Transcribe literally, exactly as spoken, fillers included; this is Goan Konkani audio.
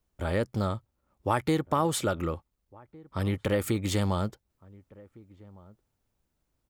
येतना वाटेर पावस लागलो आनी ट्रॅफिक जॅमांत